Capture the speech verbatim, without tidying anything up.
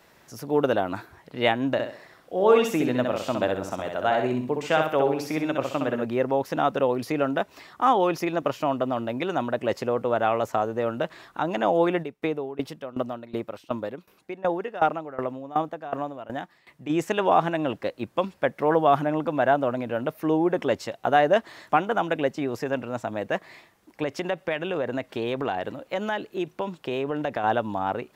കൂടുതലാണ്. രണ്ട്, ഓയിൽ സീലിൻ്റെ പ്രശ്നം വരുന്ന സമയത്ത്, അതായത് ഇൻപുട്ട് ഷാഫ്റ്റ് ഓയിൽ സീലിൻ്റെ പ്രശ്നം വരുമ്പോൾ ഗിയർ ബോക്സിനകത്തൊരു ഓയിൽ സീലുണ്ട്, ആ ഓയിൽ സീലിൻ്റെ പ്രശ്നം ഉണ്ടെന്നുണ്ടെങ്കിൽ നമ്മുടെ ക്ലച്ചിലോട്ട് വരാനുള്ള സാധ്യതയുണ്ട്. അങ്ങനെ ഓയിൽ ഡിപ്പ് ചെയ്ത് ഓടിച്ചിട്ടുണ്ടെന്നുണ്ടെങ്കിൽ ഈ പ്രശ്നം വരും. പിന്നെ ഒരു കാരണം കൂടെ ഉള്ള മൂന്നാമത്തെ കാരണം എന്ന് പറഞ്ഞാൽ ഡീസൽ വാഹനങ്ങൾക്ക്, ഇപ്പം പെട്രോൾ വാഹനങ്ങൾക്കും വരാൻ തുടങ്ങിയിട്ടുണ്ട് ഫ്ലൂയിഡ് ക്ലച്ച്. അതായത് പണ്ട് നമ്മുടെ ക്ലച്ച് യൂസ് ചെയ്തുകൊണ്ടിരുന്ന സമയത്ത് ക്ലച്ചിൻ്റെ പെഡൽ വരുന്ന കേബിളായിരുന്നു. എന്നാൽ ഇപ്പം കേബിളിൻ്റെ കാലം മാറി,